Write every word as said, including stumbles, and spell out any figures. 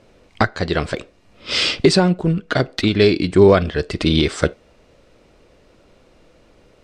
akka jiran fa'i. Isaan kun qabxiilee ijoo waan irratti xiyyeeffatu